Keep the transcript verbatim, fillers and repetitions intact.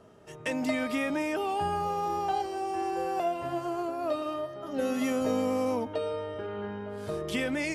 And you give me all of you. Give me